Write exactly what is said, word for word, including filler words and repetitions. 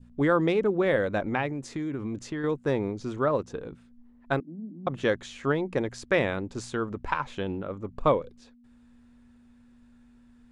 we are made aware that magnitude of material things is relative, and objects shrink and expand to serve the passion of the poet.